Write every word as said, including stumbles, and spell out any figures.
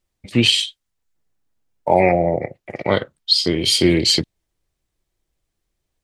Plus, en, ouais, c'est, c'est, c'est